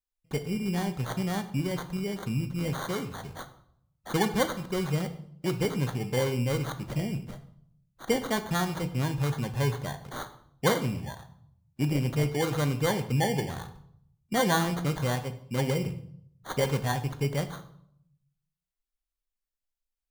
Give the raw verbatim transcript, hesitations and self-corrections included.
to eighty-nine percent off U S P S and U P S services. So when postage goes up, your business will barely notice the change. Stamps dot com is like your own personal post office, wherever you want. You can even take orders on the go with the mobile app. No lines, no traffic, no waiting. Schedule package pickups,